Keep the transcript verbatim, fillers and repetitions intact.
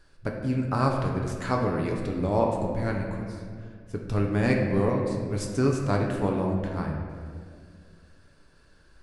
But even after the discovery of the law of Copernicus, the Ptolemaic worlds were still studied for a long time.